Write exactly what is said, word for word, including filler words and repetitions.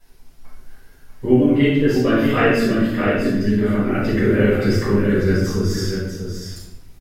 Worum geht es bei Freizügigkeit im Sinne von Artikel elf des Grundgesetzes?